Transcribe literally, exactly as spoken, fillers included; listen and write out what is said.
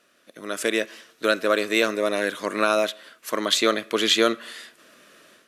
Es una feria durante varios días donde van a haber jornadas, formación, exposición,